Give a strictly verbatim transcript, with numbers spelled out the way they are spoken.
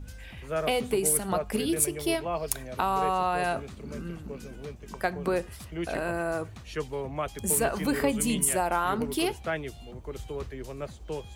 этой самокритики, а, как бы э, выходить за рамки